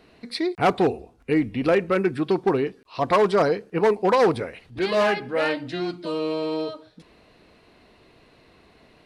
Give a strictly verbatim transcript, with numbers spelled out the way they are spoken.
হ্যাঁ তো এই ডিলাইট ব্র্যান্ডের জুতো পরে হাঁটাও যায় এবং ওড়াও যায়। ডিলাইট ব্র্যান্ড জুতো।